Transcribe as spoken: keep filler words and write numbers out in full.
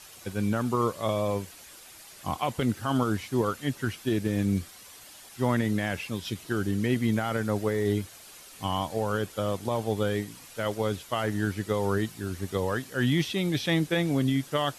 the number of uh, up-and-comers who are interested in joining national security, maybe not in a way uh, or at the level they that was five years ago or eight years ago. Are, are you seeing the same thing when you talk